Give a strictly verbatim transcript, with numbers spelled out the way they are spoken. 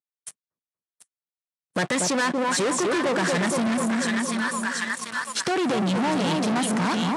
私は中国語が話せます。一人で日本へ行きますか？